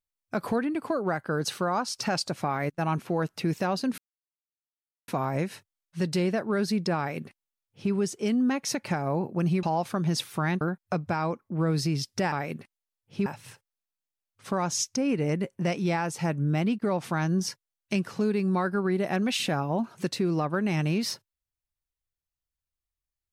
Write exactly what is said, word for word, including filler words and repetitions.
According to court records, Frost testified that on fourth, two thousand five, the day that Rosie died, he was in Mexico when he called from his friend about Rosie's death. He Frost stated that Yaz had many girlfriends, including Margarita and Michelle, the two lover nannies.